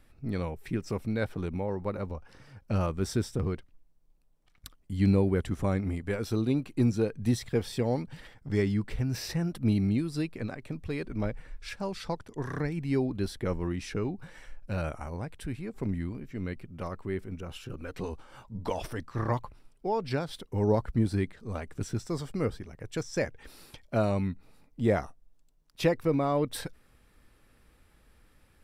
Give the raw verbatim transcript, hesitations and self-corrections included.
you know, Fields of Nephilim or whatever, uh, the Sisterhood, you know where to find me. There's a link in the description where you can send me music and I can play it in my Shell-Shocked Radio Discovery show. Uh, I like to hear from you if you make darkwave, industrial metal, gothic rock, or just rock music like the Sisters of Mercy, like I just said. Um, yeah, check them out.